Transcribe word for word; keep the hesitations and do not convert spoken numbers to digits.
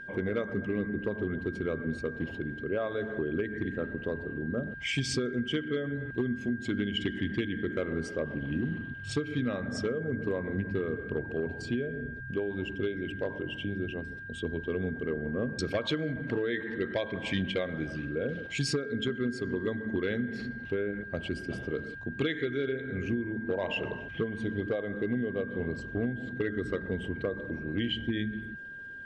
parteneriat împreună cu toate unitățile administrativ-teritoriale, cu Electrica, cu toată lumea și să începem, în funcție de niște criterii pe care le stabilim, să finanțăm într-o anumită proporție, douăzeci, treizeci, patruzeci, cincizeci, o să hotărâm împreună, să facem un proiect pe patru-cinci ani de zile și să începem să băgăm curent pe aceste străzi, cu precădere în jurul orașelor. Domnul secretar încă nu mi-a dat un răspuns, cred că s-a consultat cu juriștii.